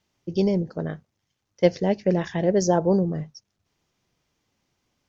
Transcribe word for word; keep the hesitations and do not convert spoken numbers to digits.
نمیکنم. طفلک بالاخره به زبون اومد.